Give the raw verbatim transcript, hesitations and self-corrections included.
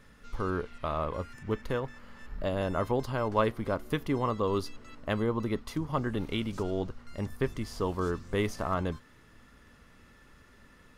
per uh, whiptail. And our volatile life, we got fifty-one of those, and we were able to get two hundred eighty gold and fifty silver based on it